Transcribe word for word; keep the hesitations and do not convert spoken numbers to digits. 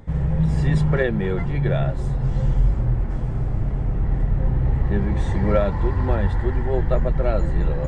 Se espremeu de graça. Teve que segurar tudo mais tudo e voltar pra traseira lá.